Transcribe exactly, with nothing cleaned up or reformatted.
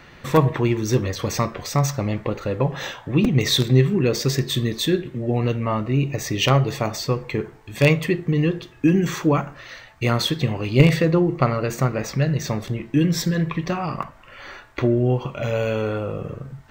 Parfois, vous pourriez vous dire, ben, soixante pour cent, c'est quand même pas très bon. Oui, mais souvenez-vous, là, ça, c'est une étude où on a demandé à ces gens de faire ça que vingt-huit minutes, une fois, et ensuite, ils n'ont rien fait d'autre pendant le restant de la semaine, et sont venus une semaine plus tard pour, euh,